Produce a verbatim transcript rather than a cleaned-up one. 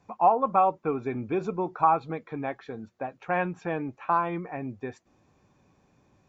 all about those invisible cosmic connections that transcend time and distance.